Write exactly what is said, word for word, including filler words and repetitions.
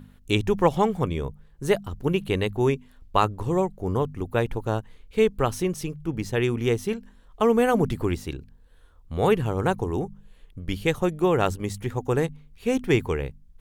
এইটো প্ৰশংসনীয় যে আপুনি কেনেকৈ পাকঘৰৰ কোণত লুকাই থকা সেই প্ৰাচীন ছিংকটো বিচাৰি উলিয়াইছিল আৰু মেৰামতি কৰিছিল। মই ধাৰণা কৰোঁ বিশেষজ্ঞ ৰাজমিস্ত্ৰীসকলে সেইটোৱেই কৰে।